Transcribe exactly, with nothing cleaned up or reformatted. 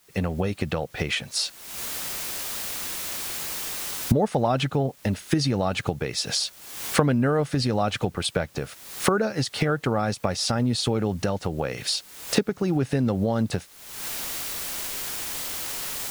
in awake adult patients. Morphological and physiological basis. From a neurophysiological perspective, F R D A is characterized by sinusoidal delta waves, typically within the one to